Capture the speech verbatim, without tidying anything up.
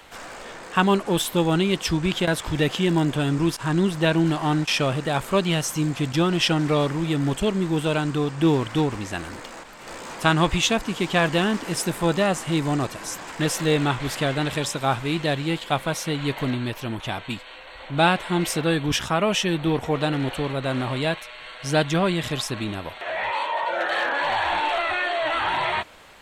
همان استوانه چوبی که از کودکیمان تا امروز هنوز درون آن شاهد افرادی هستیم که جانشان را روی موتور می‌گذارند و دور دور می‌زنند. تنها پیشرفتی که کردند استفاده از حیوانات است، مثل محبوس کردن خرس قهوه‌ای در یک قفس یک و نیم متر مکعبی. بعد هم صدای گوشخراش دور خوردن موتور و در نهایت زجه‌های خرس بی‌نوا.